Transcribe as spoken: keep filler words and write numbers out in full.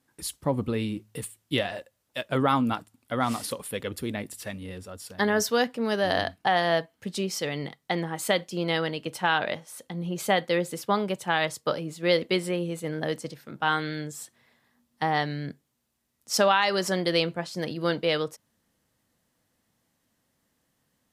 It's probably, if yeah, around that around that sort of figure, between eight to ten years, I'd say. And I was working with a, a producer, and, and I said, do you know any guitarists? And he said, there is this one guitarist, but he's really busy. He's in loads of different bands. Um, so I was under the impression that you wouldn't be able to.